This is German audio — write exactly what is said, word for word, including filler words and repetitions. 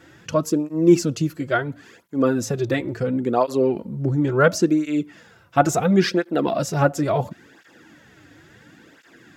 trotzdem nicht so tief gegangen, wie man es hätte denken können. Genauso Bohemian Rhapsody hat es angeschnitten, aber es hat sich auch